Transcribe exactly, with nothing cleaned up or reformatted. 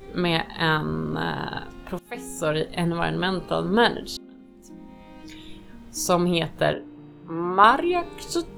med en professor i environmental management som heter Marja